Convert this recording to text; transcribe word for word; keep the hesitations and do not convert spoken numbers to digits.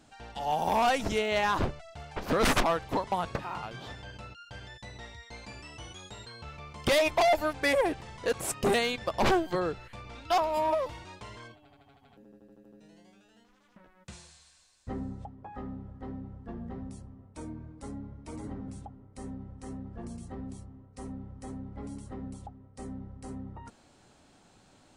Aw, yeah! First hardcore montage. Game over, man! It's game over! No!